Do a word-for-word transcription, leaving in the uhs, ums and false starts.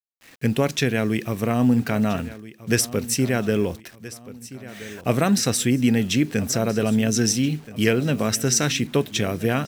Întoarcerea lui Avram în Canaan, despărțirea de Lot. Avram s-a suit din Egipt în țara de la miază zi, el, nevastă sa și tot ce avea,